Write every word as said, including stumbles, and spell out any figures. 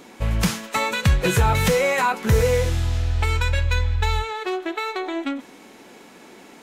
Ça fait appeler.